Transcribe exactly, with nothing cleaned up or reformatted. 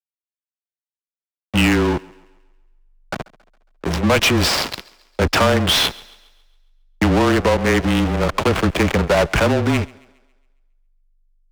you, as much as at times you worry about maybe, you know, Clifford taking a bad penalty,